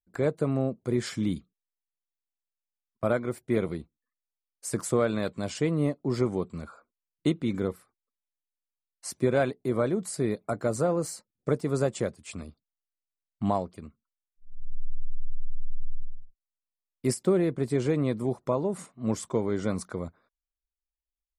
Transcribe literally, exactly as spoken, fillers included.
К этому пришли. Параграф первый. Сексуальные отношения у животных. Эпиграф. Спираль эволюции оказалась противозачаточной. Малкин. История притяжения двух полов, мужского и женского,